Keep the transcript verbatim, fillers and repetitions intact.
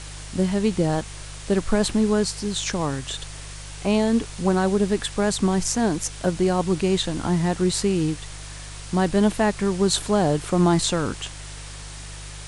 The heavy debt that oppressed me was discharged, and when I would have expressed my sense of the obligation I had received, my benefactor was fled from my search.